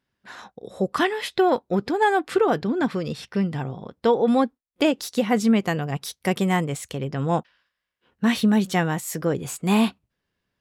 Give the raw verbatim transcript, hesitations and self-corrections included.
他の人、大人のプロはどんな風に弾くんだろうと思って聞き始めたのがきっかけなんですけれども、まあひまりちゃんはすごいですね。